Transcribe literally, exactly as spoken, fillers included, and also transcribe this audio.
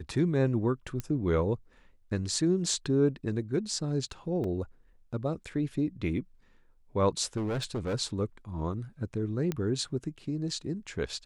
The two men worked with a will, and soon stood in a good-sized hole, about three feet deep, whilst the rest of us looked on at their labours with the keenest interest.